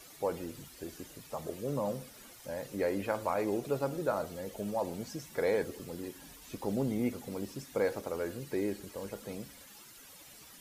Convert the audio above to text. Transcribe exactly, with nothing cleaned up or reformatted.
pode, não sei se isso está bom ou não, né? E aí já vai outras habilidades, né? Como o aluno se escreve, como ele se comunica, como ele se expressa através de um texto, então já tem